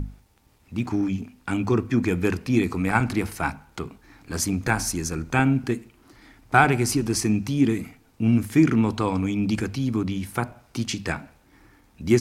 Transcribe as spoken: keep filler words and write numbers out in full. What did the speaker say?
di cui, ancor più che avvertire come altri ha fatto la sintassi esaltante, pare che sia da sentire un fermo tono indicativo di fatticità,